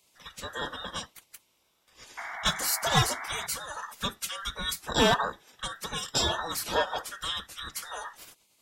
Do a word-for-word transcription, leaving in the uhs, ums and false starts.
At the start of P two, fifteen degrees per hour, and three hours closer to the P two.